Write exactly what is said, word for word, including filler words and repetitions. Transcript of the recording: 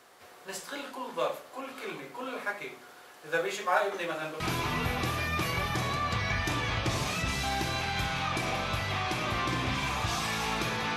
نستغل كل ظرف، كل كلمة، كل الحكي. إذا بيجي معي ابني مثلا